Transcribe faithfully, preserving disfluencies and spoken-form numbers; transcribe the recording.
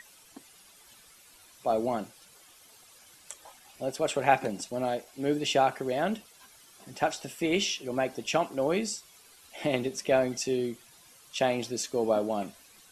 by one. Let's watch what happens. When I move the shark around and touch the fish, it'll make the chomp noise, and it's going to change the score by one.